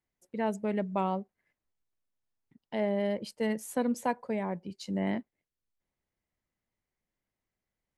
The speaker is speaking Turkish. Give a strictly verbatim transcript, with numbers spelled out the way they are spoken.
biraz böyle bal, eee, işte sarımsak koyardı içine.